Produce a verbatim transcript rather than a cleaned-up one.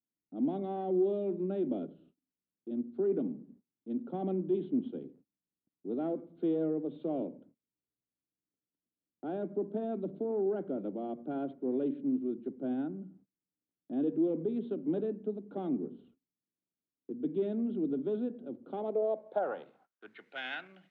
among our world neighbors in freedom, in common decency, without fear of assault. I have prepared the full record of our past relations with Japan, and it will be submitted to the Congress. It begins with the visit of Commodore Perry to Japan